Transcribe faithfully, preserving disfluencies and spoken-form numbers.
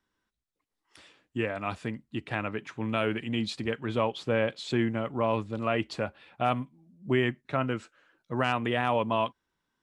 Yeah, and I think Jokanovic will know that he needs to get results there sooner rather than later. Um, we're kind of around the hour mark